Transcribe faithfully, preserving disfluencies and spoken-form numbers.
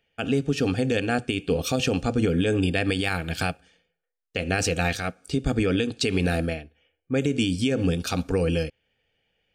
เรียกผู้ชมให้เดินหน้าตีตั๋วเข้าชมภาพยนตร์เรื่องนี้ได้ไม่ยากนะครับแต่น่าเสียดายครับที่ภาพยนตร์เรื่อง Gemini Man ไม่ได้ดีเยี่ยมเหมือนคำโปรยเลย